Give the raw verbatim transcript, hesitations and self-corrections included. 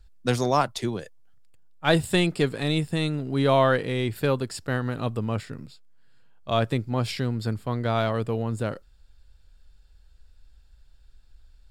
there's a lot to it. I think, if anything, we are a failed experiment of the mushrooms. Uh, I think mushrooms and fungi are the ones that